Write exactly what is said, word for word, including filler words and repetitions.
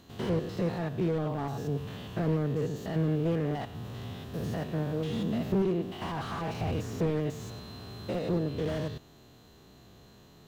to, to have B O laws and, and, the, and the internet. That, uh, if we didn't have high-tech experience, it wouldn't be there.